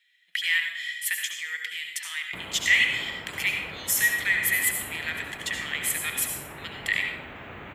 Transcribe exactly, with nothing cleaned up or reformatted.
p m Central European Time each day. Booking also closes on the eleventh of July, so that's